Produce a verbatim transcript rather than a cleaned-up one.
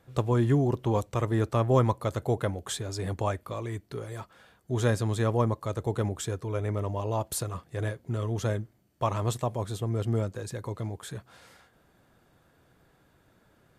Mutta voi juurtua, tarvii jotain voimakkaita kokemuksia siihen paikkaan liittyen ja usein semmoisia voimakkaita kokemuksia tulee nimenomaan lapsena ja ne, ne on usein parhaimmassa tapauksessa on myös myönteisiä kokemuksia.